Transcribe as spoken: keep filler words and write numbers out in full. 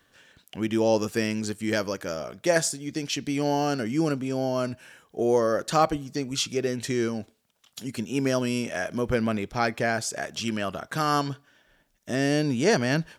We do all the things. If you have like a guest that you think should be on, or you want to be on, or a topic you think we should get into, you can email me at moped monday podcast at gmail dot com. And yeah, man,